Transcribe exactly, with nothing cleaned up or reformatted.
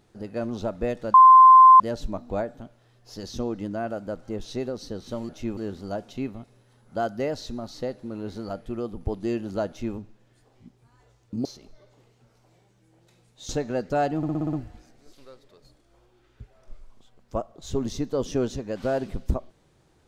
Declaramos aberta a décima quarta sessão ordinária da terceira sessão legislativa da décima sétima legislatura do Poder Legislativo. Secretário, solicita ao senhor secretário que